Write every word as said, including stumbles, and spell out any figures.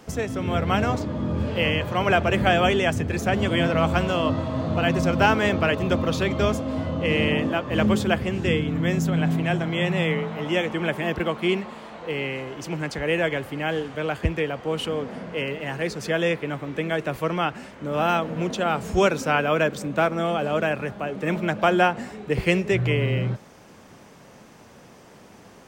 Somos hermanos, eh, formamos la pareja de baile hace tres años que venimos trabajando para este certamen, para distintos proyectos. Eh, la, el apoyo de la gente inmenso en la final también. Eh, el día que estuvimos en la final de Pre-Cosquín, eh, hicimos una chacarera que al final ver la gente, el apoyo eh, en las redes sociales, que nos contenga de esta forma, nos da mucha fuerza a la hora de presentarnos, a la hora de respaldar. Tenemos una espalda de gente que...